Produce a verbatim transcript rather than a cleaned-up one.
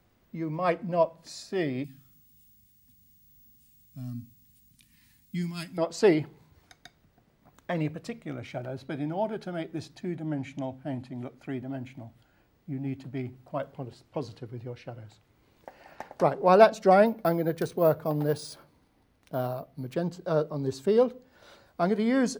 you might not see, um, you might not see any particular shadows, but in order to make this two-dimensional painting look three-dimensional, you need to be quite pos positive with your shadows. Right, while that's drying, I'm going to just work on this uh, magenta, uh, on this field. I'm going to use